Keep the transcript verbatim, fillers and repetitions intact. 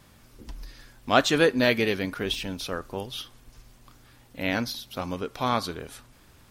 Much of it negative in Christian circles, and some of it positive.